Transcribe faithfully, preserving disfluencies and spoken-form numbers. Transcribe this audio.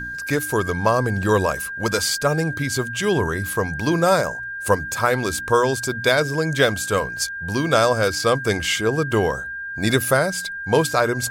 Gift for the mom in your life with a stunning piece of jewelry from Blue Nile. From timeless pearls to dazzling gemstones, Blue Nile has something she'll adore. Need it fast? Most items